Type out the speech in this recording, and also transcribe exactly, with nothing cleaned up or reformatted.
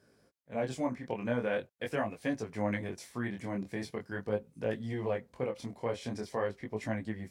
And I just want people to know that if they're on the fence of joining, it's free to join the Facebook group, but that you like put up some questions as far as people trying to give you